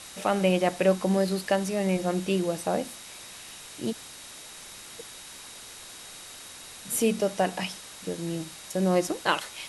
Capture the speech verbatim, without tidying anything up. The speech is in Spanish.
fan de ella, pero como de sus canciones antiguas, ¿sabes? Y sí, total. Ay, Dios mío, ¿sonó eso? Ah.